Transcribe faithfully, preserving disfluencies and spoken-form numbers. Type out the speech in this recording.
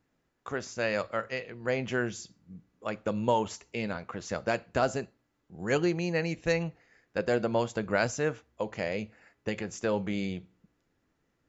Chris Sale or Rangers like the most in on Chris Sale. That doesn't really mean anything that they're the most aggressive. Okay, they could still be